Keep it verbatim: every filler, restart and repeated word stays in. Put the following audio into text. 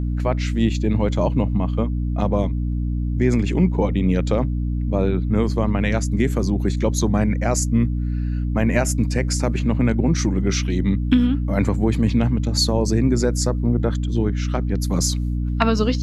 Quatsch, wie ich den heute auch noch mache, aber wesentlich unkoordinierter, weil ne, das waren meine ersten Gehversuche. Ich glaube, so meinen ersten, meinen ersten Text habe ich noch in der Grundschule geschrieben. Mhm. Einfach, wo ich mich nachmittags zu Hause hingesetzt habe und gedacht, so, ich schreibe jetzt was. Aber so richtig